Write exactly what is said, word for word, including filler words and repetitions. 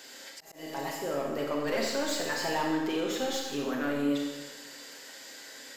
En el Palacio de Congresos, en la sala multiusos, y bueno, y